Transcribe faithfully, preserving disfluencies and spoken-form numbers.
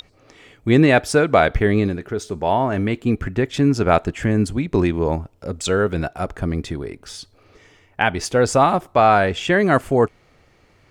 We end the episode by peering into the crystal ball and making predictions about the trends we believe we'll observe in the upcoming two weeks. Abby, start us off by sharing our four